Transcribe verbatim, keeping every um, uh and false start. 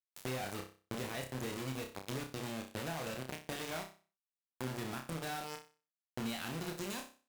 Ja, also wir heißen sehr wenige Dinge schneller oder rückfälliger und wir machen da mehr andere Dinge,